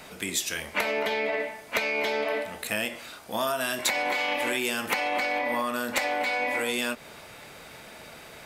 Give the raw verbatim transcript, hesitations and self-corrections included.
the B string. Okay, one and two, three and four, one and two, three and